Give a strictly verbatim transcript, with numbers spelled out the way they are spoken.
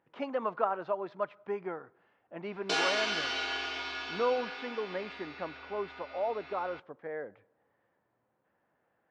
The kingdom of God is always much bigger and even grander. No single nation comes close to all that God has prepared.